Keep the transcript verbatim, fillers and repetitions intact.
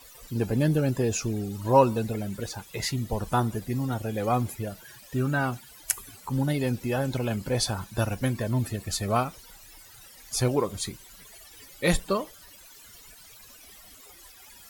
independientemente de su rol dentro de la empresa, es importante, tiene una relevancia, tiene una como una identidad dentro de la empresa, de repente anuncia que se va, seguro que sí. Esto